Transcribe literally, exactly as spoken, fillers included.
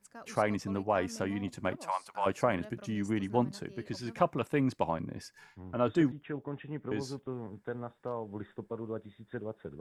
trainers in the way, so you need to make time to buy trainers, but do you really want to? Because there's a couple of things behind this, and I do.